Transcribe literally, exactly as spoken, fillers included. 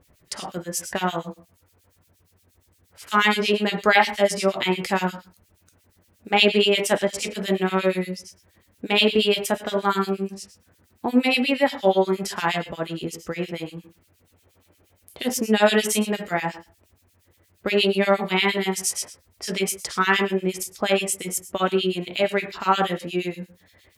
top of the skull. Finding the breath as your anchor. Maybe it's at the tip of the nose, maybe it's at the lungs, or maybe the whole entire body is breathing. Just noticing the breath, bringing your awareness to this time and this place, this body and every part of you,